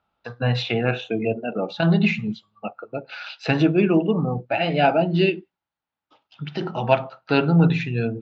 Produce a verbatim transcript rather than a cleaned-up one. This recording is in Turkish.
Benzeri şeyler söyleyenler de var. Sen ne düşünüyorsun bunun hakkında? Sence böyle olur mu? Ben ya bence bir tık abarttıklarını mı düşünüyorum?